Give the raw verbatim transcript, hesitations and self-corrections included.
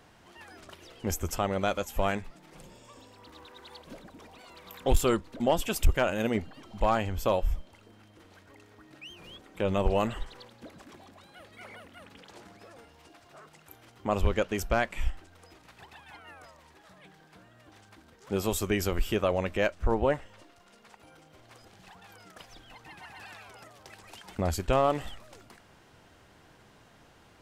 Missed the timing on that, that's fine. Also, Moss just took out an enemy by himself. Get another one. Might as well get these back. There's also these over here that I want to get, probably. Nicely done.